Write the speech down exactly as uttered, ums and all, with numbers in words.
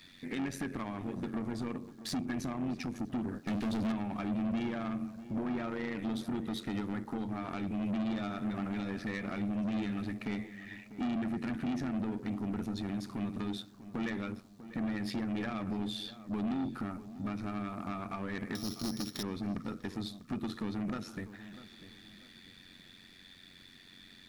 En este trabajo de profesor sí pensaba mucho futuro, entonces no, algún día voy a ver los frutos que yo recoja, algún día me van a agradecer, algún día no sé qué, y me fui tranquilizando en conversaciones con otros colegas que me decían, mira, vos, vos nunca vas a, a, a ver esos frutos que vos sembraste, esos frutos que vos sembraste.